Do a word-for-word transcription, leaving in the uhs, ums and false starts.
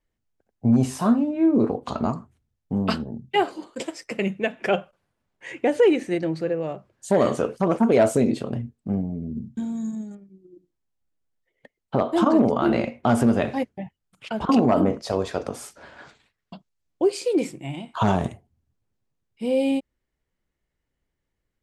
に、さんユーロかな。うあ、ん。いや、ほ確かになんか、安いですね、でもそれは。そうなんですよ。多分、多分安いんでしょうね。うん。うーん。ただ、パンなんか、はね、あ、すみません。はいはい。あ、パンはきパン、めっちゃ美味しかったです。美味しいんですね。はい。へえ。